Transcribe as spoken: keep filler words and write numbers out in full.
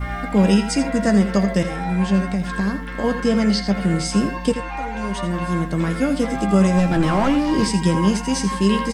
Το κορίτσι που ήταν τότε, νομίζω δεκαεπτά, ότι έμενε σε κάποιο νησί και τολμούσε να βγει με το μαγιό γιατί την κοροϊδεύανε όλοι, οι συγγενείς της, οι φίλοι της.